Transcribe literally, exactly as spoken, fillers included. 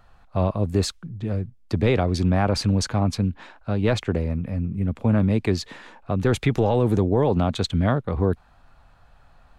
uh, of this uh, debate. I was in Madison, Wisconsin uh, yesterday, and, and, you know, point I make is um, there's people all over the world, not just America, who are